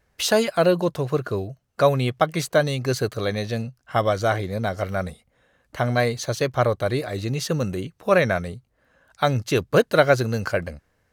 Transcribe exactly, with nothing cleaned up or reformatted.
फिसाइ आरो गथ'फोरखौ गावनि पाकिस्तानी गोसोथोलायनायजों हाबा जाहैनो नागारनानै थांनाय सासे भारतारि आइजोनि सोमोन्दै फरायनानै आं जोबोद रागा जोंनो ओंखारदों।